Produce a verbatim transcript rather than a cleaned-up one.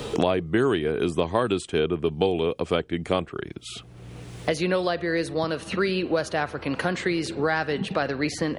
Liberia is the hardest hit of the Ebola-affected countries. As you know, Liberia is one of three West African countries ravaged by the recent